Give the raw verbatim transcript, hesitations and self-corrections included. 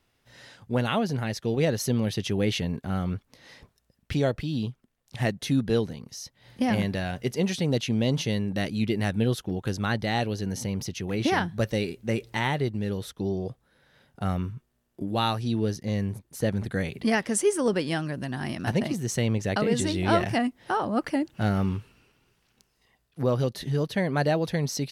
When I was in high school, we had a similar situation. Um, P R P had two buildings. Yeah. And uh, it's interesting that you mentioned that you didn't have middle school, because my dad was in the same situation. Yeah. But they, they added middle school um, while he was in seventh grade. Yeah, because he's a little bit younger than I am, I, I think. think he's the same exact oh, age as you. Oh, yeah. Okay. Oh, okay. Um, well, he'll, he'll turn, my dad will turn six,